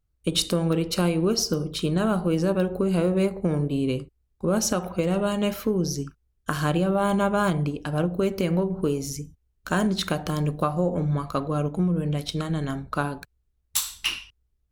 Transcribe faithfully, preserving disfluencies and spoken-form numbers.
Ekitongore kya Iweso kiine abahwezi abarikwehayo bekundiire kubaasa kuhera abaana efuuzi ahari abaana abandi abarikwetenga obuhwezi kandi kikatandikwaho omu mwaka gwa rukumi rwenda kinaana na mukaaga.